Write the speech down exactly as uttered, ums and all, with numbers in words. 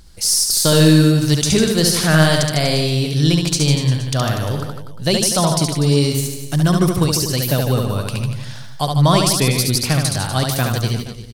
So the two of us had a LinkedIn dialogue. They started with a number of points that they felt weren't working. Uh, my experience was counter that. I'd found that it